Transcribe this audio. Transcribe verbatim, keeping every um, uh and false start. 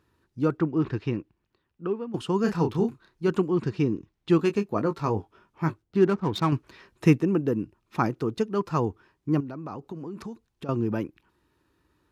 do Trung ương thực hiện. Đối với một số gói thầu thuốc do Trung ương thực hiện chưa có kết quả đấu thầu hoặc chưa đấu thầu xong, thì tỉnh Bình Định phải tổ chức đấu thầu nhằm đảm bảo cung ứng thuốc cho người bệnh.